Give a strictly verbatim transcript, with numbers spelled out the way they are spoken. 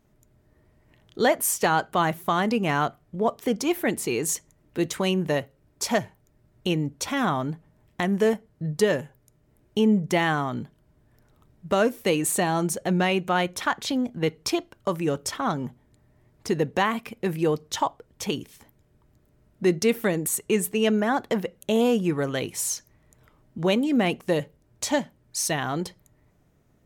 Let's start by finding out what the difference is between the T in town and the D in down. Both these sounds are made by touching the tip of your tongue to the back of your top teeth. The difference is the amount of air you release. When you make the T sound,